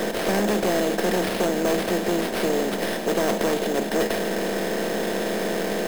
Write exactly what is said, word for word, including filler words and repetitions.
Saturday could have swung most of these teams without breaking a brick.